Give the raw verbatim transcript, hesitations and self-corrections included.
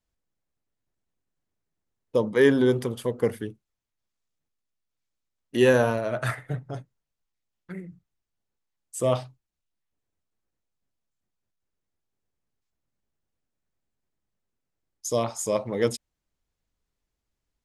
طب ايه اللي انت بتفكر فيه؟ يا صح. صح صح ما جاتش.